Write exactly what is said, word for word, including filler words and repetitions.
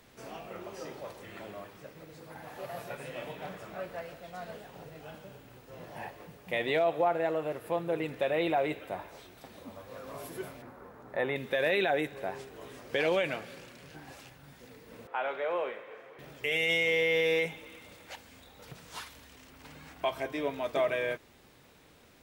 Que Dios guarde a los del fondo el interés y la vista. El interés y la vista. Pero bueno, a lo que voy. Eh... Objetivos motores.